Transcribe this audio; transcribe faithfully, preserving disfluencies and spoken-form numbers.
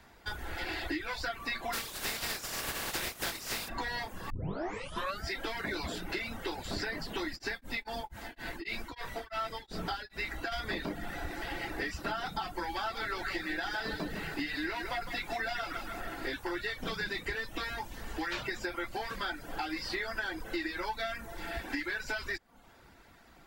Y los artículos diez, treinta y cinco, transitorios, quinto, sexto y séptimo, incorporados al dictamen. Está aprobado en lo general y en lo particular el proyecto de decreto por el que se reforman, adicionan y derogan diversas disposiciones